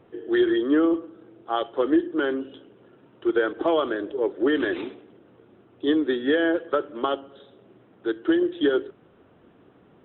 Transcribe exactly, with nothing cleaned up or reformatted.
we renew our commitment to the empowerment of women in the year that marks the twentieth